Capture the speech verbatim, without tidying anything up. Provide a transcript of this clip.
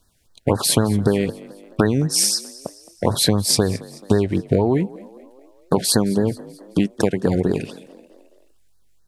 Opción B, Prince. Opción C, David Bowie. Opción D, Peter Gabriel.